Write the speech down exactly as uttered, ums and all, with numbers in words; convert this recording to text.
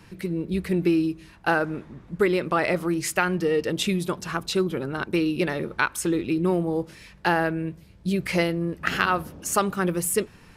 You can you can be um, brilliant by every standard and choose not to have children, and that be, you know, absolutely normal. Um, you can have some kind of a sim